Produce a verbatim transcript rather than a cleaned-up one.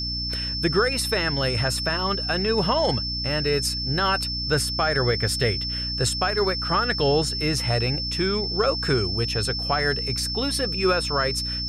The Grace family has found a new home, and it's not the Spiderwick estate. The Spiderwick Chronicles is heading to Roku, which has acquired exclusive U S rights